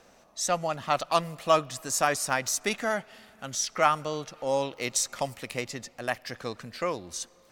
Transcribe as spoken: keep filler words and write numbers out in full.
Someone had unplugged the Southside speaker and scrambled all its complicated electrical controls.